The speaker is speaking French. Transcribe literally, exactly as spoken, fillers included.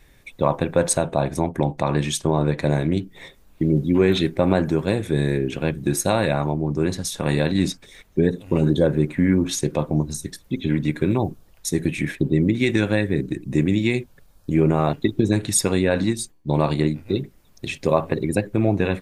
Je te rappelle pas de ça. Par exemple, on parlait justement avec un ami. Il me dit, ouais, j'ai pas mal de rêves et je rêve de ça et à un moment donné, ça se réalise. Peut-être qu'on a Mhm. déjà vécu ou je sais pas comment ça s'explique. Je lui dis que non. C'est que tu fais des milliers de rêves et des des milliers. Il y en a quelques-uns qui se réalisent dans la Mhm. réalité et tu te rappelles exactement des rêves